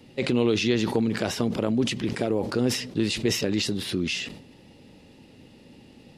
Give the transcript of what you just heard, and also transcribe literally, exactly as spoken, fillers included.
Tecnologias de comunicação para multiplicar o alcance dos especialistas do SUS.